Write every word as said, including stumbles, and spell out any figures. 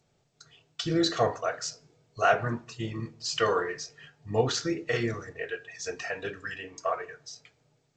Keeler's complex, labyrinthine stories mostly alienated his intended reading audience.